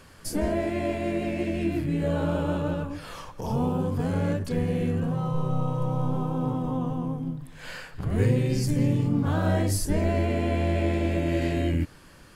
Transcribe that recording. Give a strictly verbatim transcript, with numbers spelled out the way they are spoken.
Savior, all the day long, praising my Savior.